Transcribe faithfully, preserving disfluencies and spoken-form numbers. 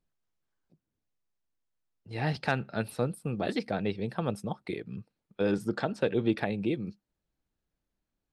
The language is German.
Ja, ich kann, ansonsten weiß ich gar nicht, wen kann man es noch geben? Also, du kannst halt irgendwie keinen geben.